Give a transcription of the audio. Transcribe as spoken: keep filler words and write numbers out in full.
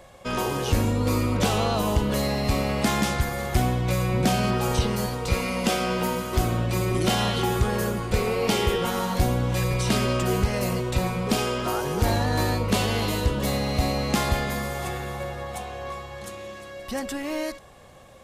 ပြန်တွေ့